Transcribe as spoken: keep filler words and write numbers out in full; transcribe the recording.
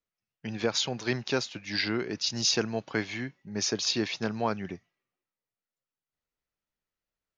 Une version Dreamcast du jeu est initialement prévue mais celle-ci est finalement annulée.